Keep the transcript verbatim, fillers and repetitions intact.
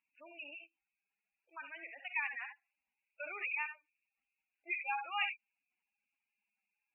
พรุ่งนี้มันมาอยู่ราชการนะรู้หรือยังหยุดเราด้วย